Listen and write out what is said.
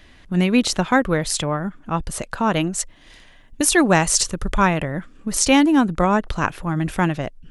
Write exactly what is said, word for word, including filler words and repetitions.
When they reached the hardware store, opposite Cotting's, Mister West, the proprietor, was standing on the broad platform in front of it,